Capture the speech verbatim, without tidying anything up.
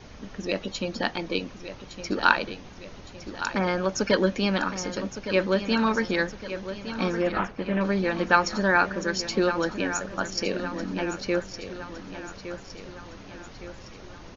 because we have to change that ending because we have to change to I. And let's look at lithium and oxygen. We have lithium over here, and we have oxygen over here, and they balance each other out because there's two of lithium, so plus two, and then negative two.